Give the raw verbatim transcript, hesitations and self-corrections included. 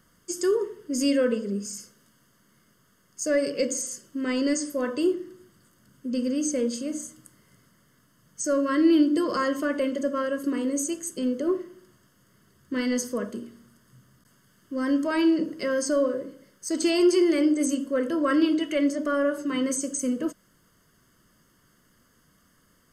to zero degrees. So it's minus forty degrees Celsius. So one into alpha ten to the power of minus six into minus forty. one point, uh, so, so change in length is equal to one into ten to the power of minus six into